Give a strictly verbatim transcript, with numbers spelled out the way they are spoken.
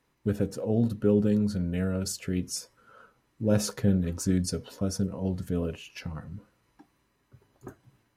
With its old buildings and narrow streets, Lescun exudes a pleasant old village charm.